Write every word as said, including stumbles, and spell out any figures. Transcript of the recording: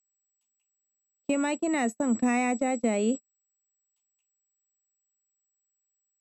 Ke ma kina son kaya jajaye?